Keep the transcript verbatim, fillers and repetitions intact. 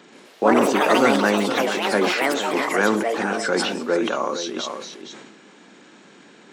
One of the other main applications for ground-penetrating radars is